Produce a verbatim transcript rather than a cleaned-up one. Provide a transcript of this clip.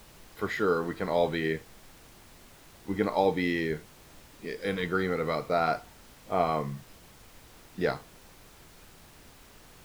for sure, we can all be, we can all be in agreement about that. Um, yeah.